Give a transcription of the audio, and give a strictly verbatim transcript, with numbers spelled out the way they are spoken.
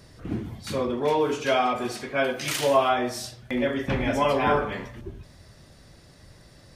So the roller's job is to kind of equalize everything as it's happening.